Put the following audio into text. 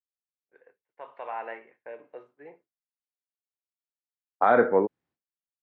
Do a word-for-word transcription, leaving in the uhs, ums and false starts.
تطبطب عليّا، فاهم قصدي؟ عارف والله.